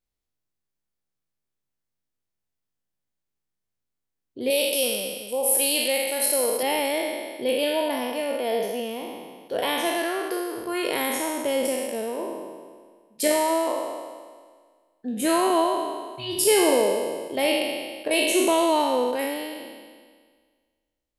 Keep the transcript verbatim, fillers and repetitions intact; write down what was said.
लेकिन वो free breakfast तो होता है, लेकिन वो महंगे होटल्स भी हैं। तो ऐसा करो, तुम कोई ऐसा होटल चेक करो जो जो पीछे हो, लाइक कहीं छुपा हुआ हो, कहीं